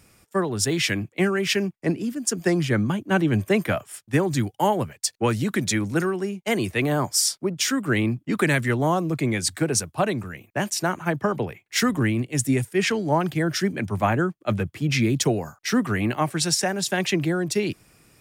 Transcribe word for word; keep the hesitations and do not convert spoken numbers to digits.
fertilization, aeration, and even some things you might not even think of. They'll do all of it, while you can do literally anything else. With TruGreen, you can have your lawn looking as good as a putting green. That's not hyperbole. TruGreen is the official lawn care treatment provider of the P G A Tour. TruGreen offers a satisfaction guarantee.